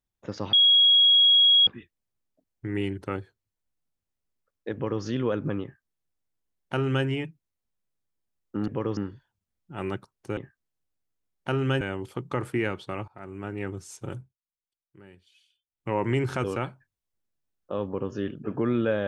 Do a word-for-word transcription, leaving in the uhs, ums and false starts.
يا صاحبي، مين طيب؟ البرازيل والمانيا. ألمانيا. البرازيل. أنا كنت ألمانيا بفكر فيها بصراحة، ألمانيا بس. ماشي، هو مين خد دور. صح؟ اه، برازيل بجول.